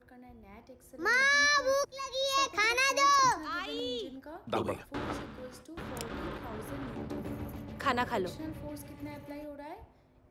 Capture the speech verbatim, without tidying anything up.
करना है net Excel. माँ भूख लगी है, खाना दो। आई force equals to forty thousand Newton. खाना खा लो। फोर्स कितना अप्लाई हो रहा है?